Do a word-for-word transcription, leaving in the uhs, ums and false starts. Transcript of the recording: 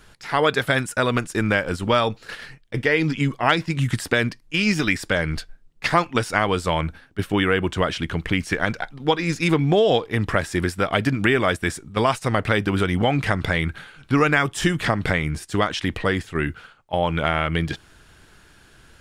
tower defense elements in there as well. A game that you, I think you could spend, easily spend countless hours on before you're able to actually complete it. And what is even more impressive is that I didn't realize this. The last time I played, there was only one campaign. There are now two campaigns to actually play through on um, in